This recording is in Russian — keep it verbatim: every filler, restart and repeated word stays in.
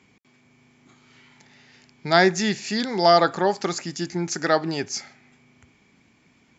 найди фильм лара крофт расхитительница гробниц